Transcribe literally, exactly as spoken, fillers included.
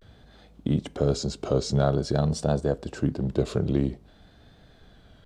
each person's personality. I understand they have to treat them differently.